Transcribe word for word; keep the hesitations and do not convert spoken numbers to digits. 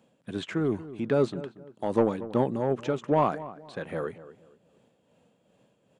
"It is true, he doesn't, although I don't know just why," said Harry.